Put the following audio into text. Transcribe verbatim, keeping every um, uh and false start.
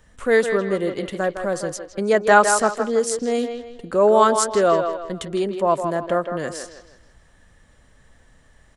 Prayers were emitted into thy presence, and yet thou sufferedst me to go on still and to be involved in that darkness.